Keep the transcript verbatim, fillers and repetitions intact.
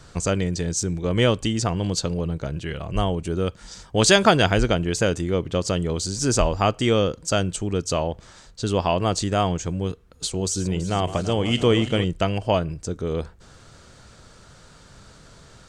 两三年前的字母哥，没有第一场那么沉稳的感觉啦。那我觉得我现在看起来还是感觉塞尔提克比较占优势，至少他第二战出的招是说好，那其他人我全部锁死你，那反正我一对一跟你单换这个